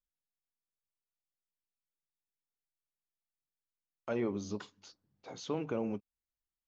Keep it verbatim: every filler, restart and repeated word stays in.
ايوه بالظبط، تحسهم كانوا